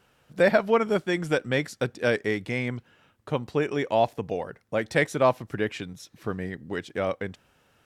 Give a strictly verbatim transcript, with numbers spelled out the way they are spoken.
They have one of the things that makes a, a, a game completely off the board, like takes it off of predictions for me, which uh, in